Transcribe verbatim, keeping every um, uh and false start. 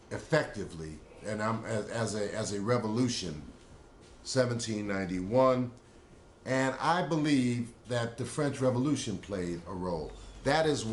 effectively, and I'm as, as a as a revolution, seventeen ninety-one, and I believe that the French Revolution played a role. That is